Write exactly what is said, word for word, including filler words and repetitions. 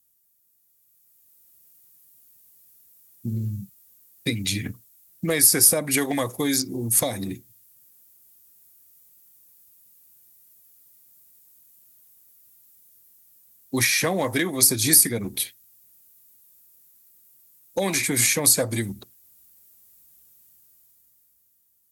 Hum, entendi. Mas você sabe de alguma coisa? Fale. O chão abriu, você disse, garoto? Onde que o chão se abriu?